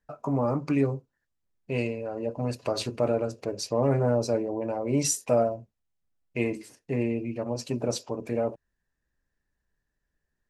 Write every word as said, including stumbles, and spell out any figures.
como amplio, eh, había como espacio para las personas, había buena vista, eh, eh, digamos que el transporte era